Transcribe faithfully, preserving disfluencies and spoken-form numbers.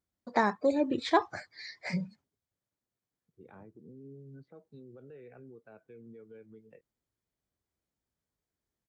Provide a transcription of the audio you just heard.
Tạt tôi hay bị sốc. Thì ai cũng sốc vấn đề ăn bồ tạt, thì nhiều người mình lại